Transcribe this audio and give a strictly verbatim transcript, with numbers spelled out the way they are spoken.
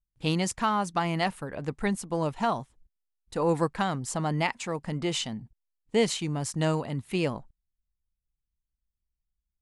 Pain is caused by an effort of the principle of health to overcome some unnatural condition. This you must know and feel.